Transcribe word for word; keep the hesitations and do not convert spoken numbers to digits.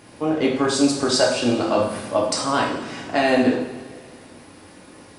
a person's perception of, of time. And